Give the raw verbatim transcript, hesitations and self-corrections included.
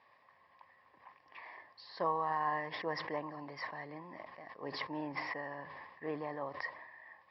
So uh, he was playing on this violin, uh, which means uh, really a lot